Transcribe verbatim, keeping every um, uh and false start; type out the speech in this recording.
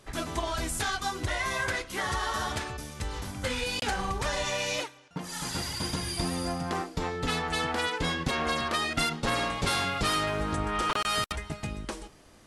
The Voice of America, V O A.